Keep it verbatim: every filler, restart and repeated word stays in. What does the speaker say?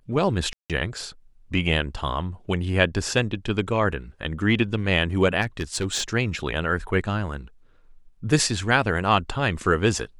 "Well, Mister Jenks," began Tom, when he had descended to the garden and greeted the man who had acted so strangely on Earthquake Island, "this is rather an odd time for a visit.